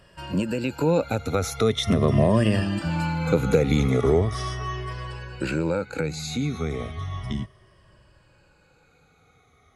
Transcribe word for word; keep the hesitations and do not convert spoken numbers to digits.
Недалеко от Восточного моря, в долине роз, жила красивая и